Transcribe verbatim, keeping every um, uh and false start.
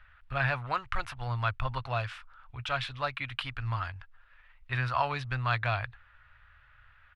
But I have one principle in my public life which I should like you to keep in mind. It has always been my guide.